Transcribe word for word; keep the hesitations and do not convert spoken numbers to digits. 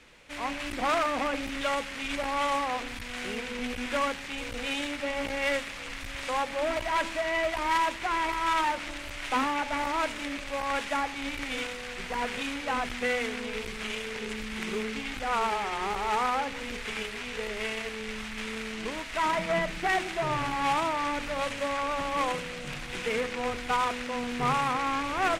অন্ধ হইল প্রিয় ইন্দ্র চিনিবে তব আসে আকাশ তারা দীপ জালি জাগি আছে শিশিরে লুকায়েছে দেবতা তোমার